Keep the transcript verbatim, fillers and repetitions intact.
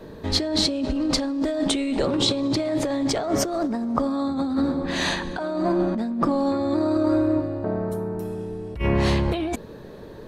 这些平常的举动，现阶段叫做难过，哦，难过。